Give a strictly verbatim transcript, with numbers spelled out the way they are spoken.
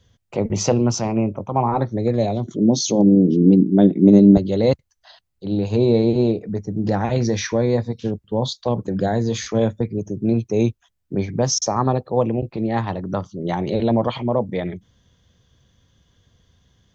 كمثال مثلا، يعني انت طبعا عارف مجال الاعلام في مصر هو من من من المجالات اللي هي ايه، بتبقى عايزه شويه فكره واسطه، بتبقى عايزه شويه فكره ان انت ايه، مش بس عملك هو اللي ممكن يأهلك ده، يعني الا من رحم ربي يعني.